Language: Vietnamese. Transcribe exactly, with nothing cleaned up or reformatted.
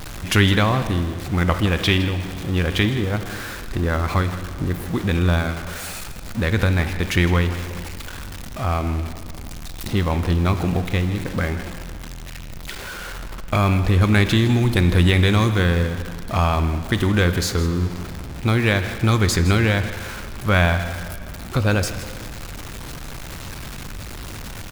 tree đó thì mình đọc như là tree luôn, như là trí vậy đó. Thì uh, thôi quyết định là để cái tên này The Treeway. um, Hy vọng thì nó cũng ok với các bạn. um, Thì hôm nay Trí muốn dành thời gian để nói về um, cái chủ đề về sự nói ra, nói về sự nói ra. Và có thể là